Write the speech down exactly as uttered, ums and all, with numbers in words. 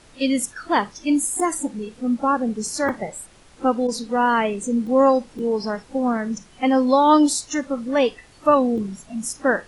It is cleft incessantly from bottom to surface. Bubbles rise and whirlpools are formed, and a long strip of lake foams and spurts.